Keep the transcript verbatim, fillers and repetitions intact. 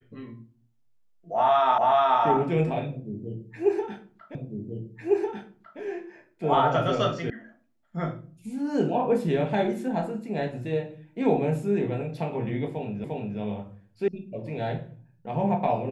嗯，哇对，我哇就很讨厌这种真的哇，真的很好笑。是很幸运。哼，是，然后而且还有一次他是进来直接，因为我们是有可能窗口留一个缝，你知道吗？所以跑进来，然后他把我们